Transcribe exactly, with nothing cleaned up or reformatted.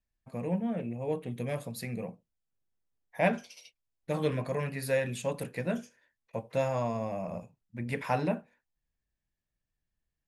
مكرونة اللي هو تلتمية وخمسين جرام. حلو. تاخد المكرونة دي زي الشاطر كده، تحطها، بتجيب حلة،